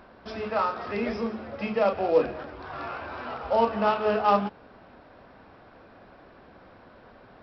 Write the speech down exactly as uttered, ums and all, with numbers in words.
Steht am Tresen Dieter Bohl. Ordnangel am